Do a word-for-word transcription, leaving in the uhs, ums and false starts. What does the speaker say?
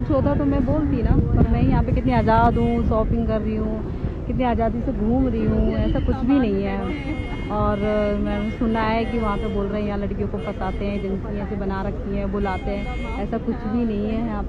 होता तो मैं बोलती ना, पर मैं यहाँ पे कितनी आज़ाद हूँ, शॉपिंग कर रही हूँ, कितनी आज़ादी से घूम रही हूँ, ऐसा कुछ भी नहीं है। और मैंने सुना है कि वहाँ पे बोल रहे हैं यहाँ लड़कियों को फंसाते हैं, एजेंसी ऐसे बना रखी है, बुलाते हैं, ऐसा कुछ भी नहीं है यहाँ